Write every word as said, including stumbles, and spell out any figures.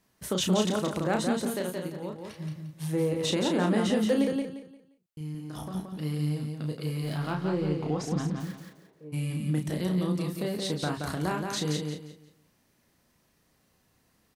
עשר שמות שכבר פגשנו את עשרת הדיברות, ושאלה, למה יש הבדלים? נכון, הרב גרוסמן מתאר מאוד יפה שבהתחלה, כש...